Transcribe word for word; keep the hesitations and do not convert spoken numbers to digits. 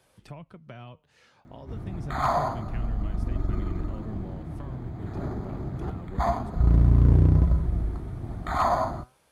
Talk about all the things that I sort of encounter in my estate planning and elder law firm. We talk about uh, what